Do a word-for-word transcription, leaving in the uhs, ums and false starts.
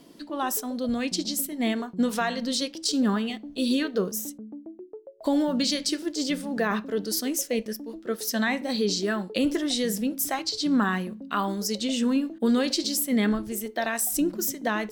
Circulação do Noite de Cinema no Vale do Jequitinhonha e Rio Doce. Com o objetivo de divulgar produções feitas por profissionais da região, entre os dias vinte e sete de maio a onze de junho, o Noite de Cinema visitará cinco cidades